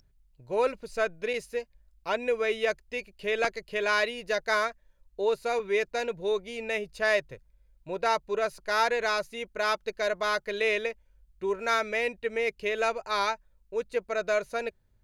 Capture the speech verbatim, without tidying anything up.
Golf सदृश अन्य वैयक्तिक खेलक खेलाड़ी जकाँ ओसब वेतनभोगी नहि छथि, मुदा पुरस्कार राशि प्राप्त करबाक लेल टूर्नामेण्टमे खेलब आ उच्च प्रदर्शन।